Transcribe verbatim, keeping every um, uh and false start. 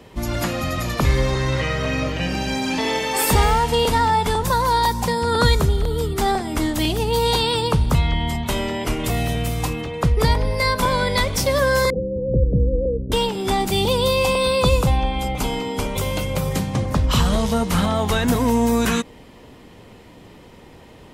ಭಾವನೂರು